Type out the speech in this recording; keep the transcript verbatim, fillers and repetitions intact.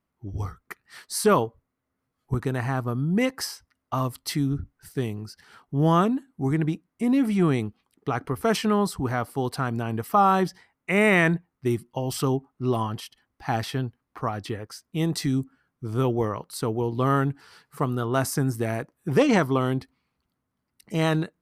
work. So we're going to have a mix of two things. One, we're going to be interviewing Black professionals who have full-time nine to fives, and they've also launched passion projects into the world. So we'll learn from the lessons that they have learned. And